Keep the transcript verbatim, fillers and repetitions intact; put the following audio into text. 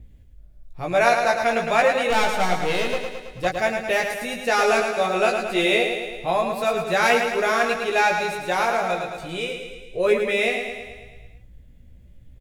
हमरा तखन बड़ निराशा भेल जखन टैक्सी चालक कहलक जे हम सब जाहि पुरान किला दिस जा रहल छी ओहिमे